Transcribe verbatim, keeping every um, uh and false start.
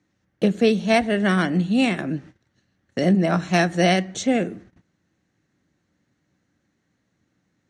if he had it on him, then they'll have that too.